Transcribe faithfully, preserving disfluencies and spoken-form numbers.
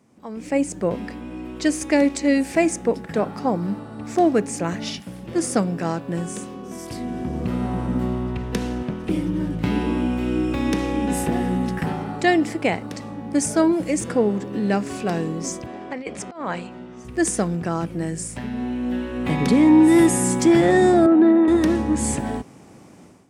On Facebook, just go to facebook.com forward slash The Song Gardeners. Don't forget, the song is called Love Flows, and it's by The Song Gardeners. And in this stillness